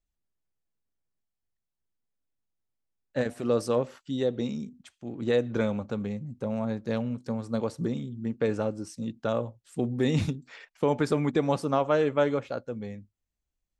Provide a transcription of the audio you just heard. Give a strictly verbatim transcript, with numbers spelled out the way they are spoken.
É filosófico e é bem, tipo, e é drama também, né? Então é, é um, tem uns negócios bem, bem pesados assim e tal. Se for bem, se for uma pessoa muito emocional, vai, vai gostar também.